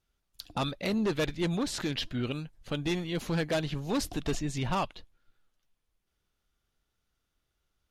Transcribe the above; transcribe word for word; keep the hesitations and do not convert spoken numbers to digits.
Am Ende werdet ihr Muskeln spüren, von denen ihr vorher gar nicht wusstet, dass ihr sie habt.